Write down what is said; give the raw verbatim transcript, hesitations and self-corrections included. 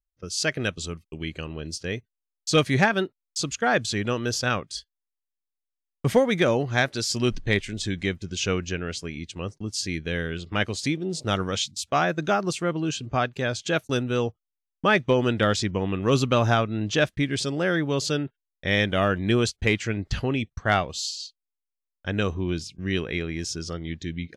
the second episode of the week on Wednesday. So if you haven't, subscribe so you don't miss out. Before we go, I have to salute the patrons who give to the show generously each month. Let's see, there's Michael Stevens, Not a Russian Spy, The Godless Revolution Podcast, Jeff Linville, Mike Bowman, Darcy Bowman, Rosabelle Howden, Jeff Peterson, Larry Wilson, and our newest patron, Tony Prouse. I know who his real alias is on YouTube.